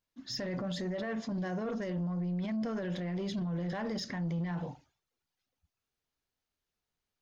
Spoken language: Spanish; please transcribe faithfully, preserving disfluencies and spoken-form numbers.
Se le considera el fundador del movimiento del realismo legal escandinavo.